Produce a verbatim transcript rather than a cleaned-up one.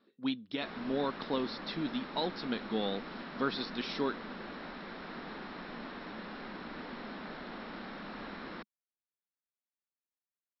we'd get more close to the ultimate goal versus the short.